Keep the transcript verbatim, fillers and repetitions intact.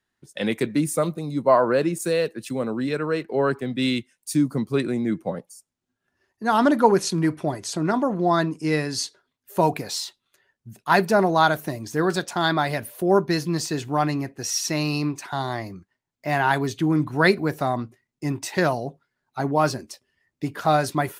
And it could be something you've already said that you want to reiterate, or it can be two completely new points. No, I'm going to go with some new points. So number one is focus. I've done a lot of things. There was a time I had four businesses running at the same time, and I was doing great with them until I wasn't, because my